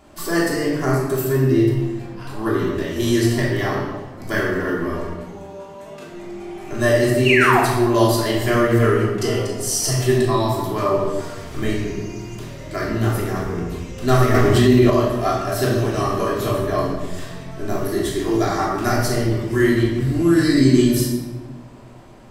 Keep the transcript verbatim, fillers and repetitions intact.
Seitdem has defended brilliantly. He has kept me out very, very well. And there is the inevitable loss, a very, very dead second half as well. I mean, like nothing happened. Nothing happened. Janini got a, a seven point nine, got himself a goal. And that was literally all that happened. That team really, really needs